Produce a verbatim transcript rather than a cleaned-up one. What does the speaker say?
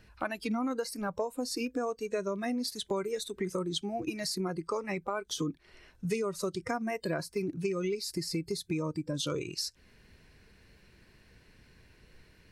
ανακοινώνοντας την απόφαση, είπε ότι δεδομένης της πορείας του πληθωρισμού είναι σημαντικό να υπάρξουν διορθωτικά μέτρα στην διολίσθηση της ποιότητας ζωής.